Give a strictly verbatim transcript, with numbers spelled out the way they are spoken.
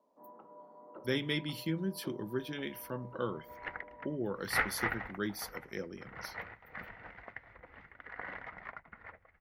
They may be humans who originate from Earth, or a specific race of aliens.